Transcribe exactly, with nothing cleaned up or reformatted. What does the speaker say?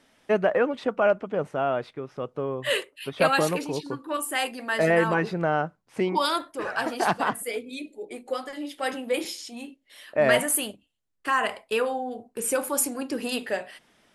Verdade, eu não tinha parado pra pensar, acho que eu só tô, tô Eu acho chapando que a o gente não coco. consegue É, imaginar o imaginar. Sim. quanto a gente pode ser rico e quanto a gente pode investir. Mas É. assim, cara, eu, se eu fosse muito rica.